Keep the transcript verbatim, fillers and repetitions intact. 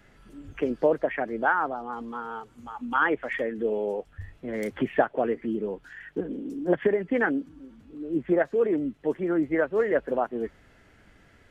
che in porta ci arrivava, ma, ma, ma mai facendo eh, chissà quale tiro. La Fiorentina i tiratori, un pochino di tiratori li ha trovati